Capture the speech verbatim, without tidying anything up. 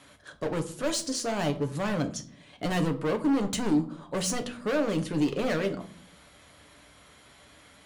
but were thrust aside with violence, and either broken in two or sent hurling through the air in